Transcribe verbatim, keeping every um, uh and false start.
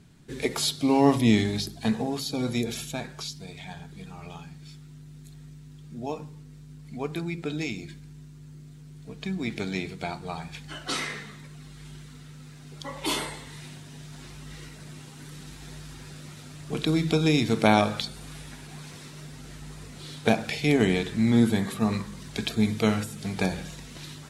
explore views and also the effects they have in our life. What, what do we believe? What do we believe about life? What do we believe about that period moving from between birth and death?